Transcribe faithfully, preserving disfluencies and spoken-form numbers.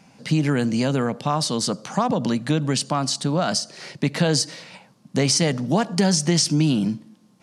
Peter and the other apostles a probably good response to us, because they said, what does this mean?